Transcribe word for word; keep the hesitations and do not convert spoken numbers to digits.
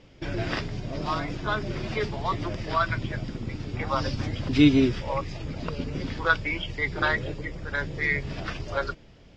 बहुत दुख हुआ नक्षत्र सिंह के बारे में। जी जी। और पूरा देश देख रहा है कि किस तरह से